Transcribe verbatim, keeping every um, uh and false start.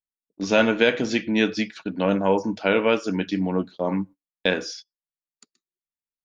Seine Werke signiert Siegfried Neuenhausen teilweise mit dem Monogramm „S.